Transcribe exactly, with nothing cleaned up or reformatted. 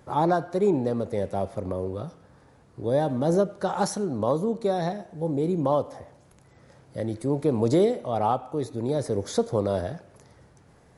आला तरीन नेमतें अता फरमाऊँगा। गोया मज़हब का असल मौजू क्या है, वो मेरी मौत है। यानी चूँकि मुझे और आपको इस दुनिया से रुखसत होना है,